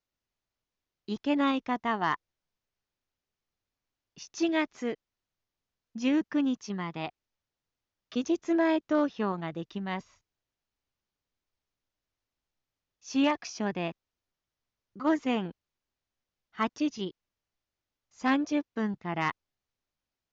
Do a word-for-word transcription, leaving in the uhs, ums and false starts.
いけない方は、しちがつじゅうくにちまで、期日前投票ができます。市役所で、ごぜんはちじさんじゅっぷんから